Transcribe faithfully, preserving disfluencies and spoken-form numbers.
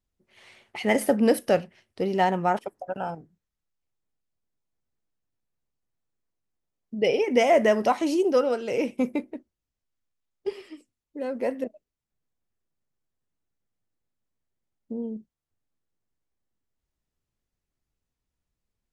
احنا لسه بنفطر تقولي لا انا ما بعرفش افطر انا. ده ايه ده ده متوحشين دول ولا ايه؟ لا بجد. مم.